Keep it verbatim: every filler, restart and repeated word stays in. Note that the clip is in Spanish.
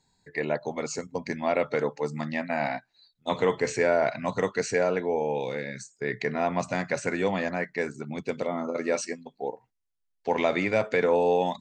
que la conversación continuara, pero pues mañana no creo que sea, no creo que sea algo este, que nada más tenga que hacer yo. Mañana hay que desde muy temprano andar ya haciendo por, por la vida, pero